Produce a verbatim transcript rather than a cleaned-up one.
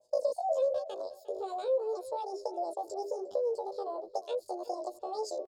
Teachers and backbenchers were allowing only a forty figures was reaching into the cover with the asking for desperation.